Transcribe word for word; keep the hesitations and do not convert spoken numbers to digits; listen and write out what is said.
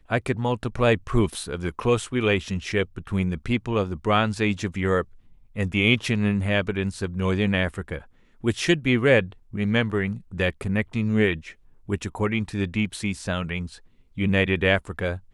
I could multiply proofs of the close relationship between the people of the Bronze Age of Europe and the ancient inhabitants of northern Africa, which should be read remembering that connecting ridge, which according to the deep-sea soundings united Africa